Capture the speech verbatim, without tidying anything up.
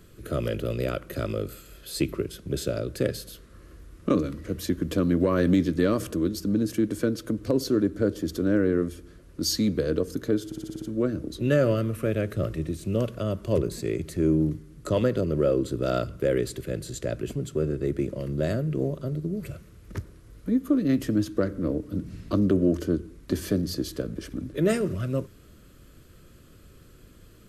comment on the outcome of secret missile tests. Well, then, perhaps you could tell me why immediately afterwards the Ministry of Defence compulsorily purchased an area of the seabed off the coast of Wales. No, I'm afraid I can't. It is not our policy to comment on the roles of our various defence establishments, whether they be on land or under the water. Are you calling H M S Bracknell an underwater defence establishment? No, I'm not.